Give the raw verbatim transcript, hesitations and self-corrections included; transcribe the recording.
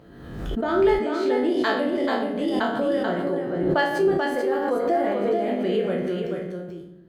బంగ్లాదేశ్లోని అగర్తలా నుండి అకోలా వరకు పశ్చిమ దిశగా కొత్త రైల్వే లైన్ వేయబడుతుంది.